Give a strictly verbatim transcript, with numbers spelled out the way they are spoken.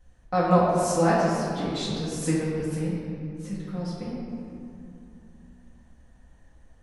"I've not the slightest objection to celibacy," said Crosby.